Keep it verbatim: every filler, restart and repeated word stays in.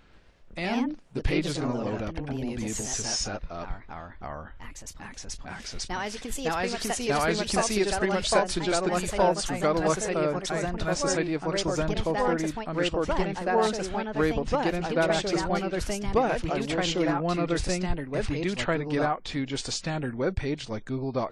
And the page is going to load up, and we'll be able to set up our, our access point. Access point. Access point. Now, as you can see, it's pretty much set. Now, as you can see, it's pretty much set to just the defaults. We've got a S S I D of Lexelzen twelve thirty underscore twenty-four. We're able to get into that access point. But I will show you one other thing. If we do try to get out to just a standard web page like google dot